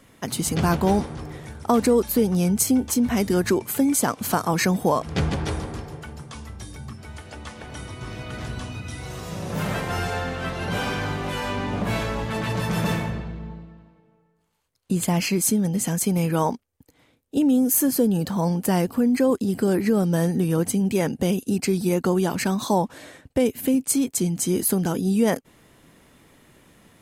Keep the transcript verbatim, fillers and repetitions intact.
举行罢工。澳洲最年轻金牌得主分享返澳生活。以下是新闻的详细内容。一名四岁女童在昆州一个热门旅游景点被一只野狗咬伤后，被飞机紧急送到医院。